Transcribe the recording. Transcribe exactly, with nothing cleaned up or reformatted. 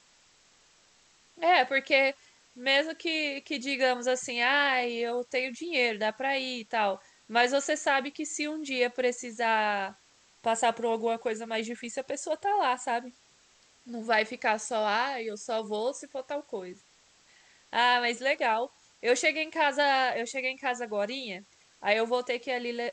É, porque mesmo que, que digamos assim, ai, eu tenho dinheiro, dá pra ir e tal. Mas você sabe que se um dia precisar passar por alguma coisa mais difícil, a pessoa tá lá, sabe? Não vai ficar só, ah, eu só vou se for tal coisa. Ah, mas legal. Eu cheguei em casa, eu cheguei em casa agorinha, aí eu vou ter que ali le-